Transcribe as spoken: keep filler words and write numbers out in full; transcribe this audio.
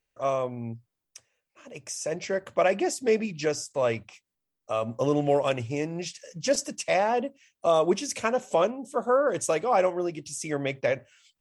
um, not eccentric, but I guess maybe just like um, a little more unhinged, just a tad, uh, which is kind of fun for her. It's like, oh, I don't really get to see her make that